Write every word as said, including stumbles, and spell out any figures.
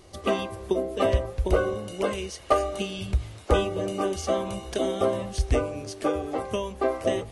People that always happy, even though sometimes things go wrong.